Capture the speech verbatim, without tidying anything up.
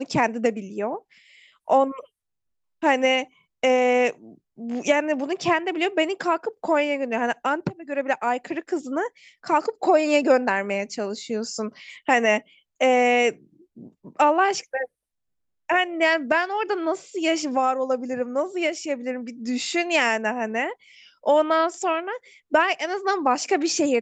kendi de biliyor. On hani e, bu, yani bunu kendi de biliyor. Beni kalkıp Konya'ya gönderiyor. Hani Antep'e göre bile aykırı kızını kalkıp Konya'ya göndermeye çalışıyorsun. Hani e, Allah aşkına yani, yani ben orada nasıl yaş var olabilirim? Nasıl yaşayabilirim? Bir düşün yani hani. Ondan sonra ben en azından başka bir şehir